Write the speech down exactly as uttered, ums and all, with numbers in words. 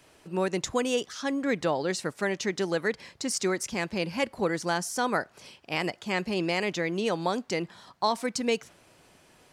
More than two thousand eight hundred dollars for furniture delivered to Stewart's campaign headquarters last summer. And that campaign manager Neil Moncton offered to make